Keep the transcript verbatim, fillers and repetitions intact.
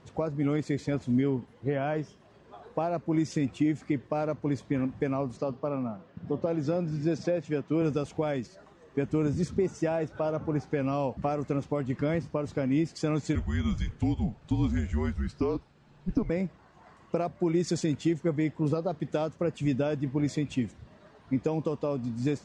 quatro milhões e seiscentos mil reais para a Polícia Científica e para a Polícia Penal do Estado do Paraná, totalizando dezessete viaturas, das quais viaturas especiais para a Polícia Penal, para o transporte de cães, para os canis, que serão distribuídas em todo, todas as regiões do Estado. Muito bem, para a Polícia Científica, veículos adaptados para a atividade de Polícia Científica. Então, um total de